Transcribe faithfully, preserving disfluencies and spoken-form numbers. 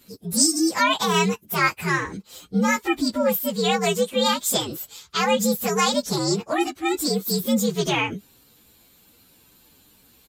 D E R M dot com. Not for people with severe allergic reactions, allergies to lidocaine, or the protein seasoned Juvederm.